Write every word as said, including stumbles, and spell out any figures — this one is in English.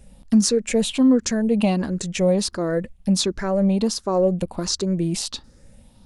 And Sir Tristram returned again unto Joyous Gard, and Sir Palomides followed the questing beast.